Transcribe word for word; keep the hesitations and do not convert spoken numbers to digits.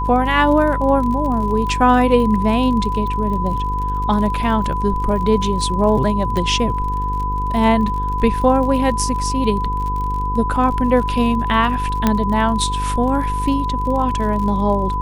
For an hour or more we tried in vain to get rid of it, on account of the prodigious rolling of the ship, and, before we had succeeded, the carpenter came aft and announced four feet of water in the hold.